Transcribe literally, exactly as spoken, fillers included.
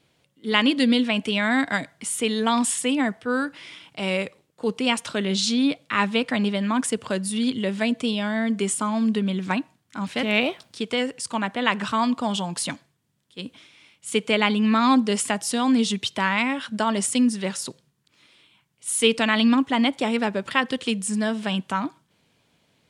L'année deux mille vingt et un un, s'est lancée un peu euh, côté astrologie avec un événement qui s'est produit le vingt et un décembre deux mille vingt, en fait, okay. qui était ce qu'on appelait la Grande Conjonction. Okay? C'était l'alignement de Saturne et Jupiter dans le signe du Verseau. C'est un alignement de planètes qui arrive à peu près à tous les dix-neuf vingt ans.